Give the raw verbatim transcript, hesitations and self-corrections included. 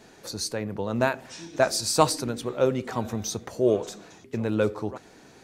sustainable, and that, that sustenance will only come from support in the local